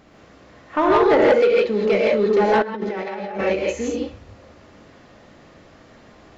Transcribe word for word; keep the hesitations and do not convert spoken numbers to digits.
How long does it take to get to Jalan Berjaya by taxi?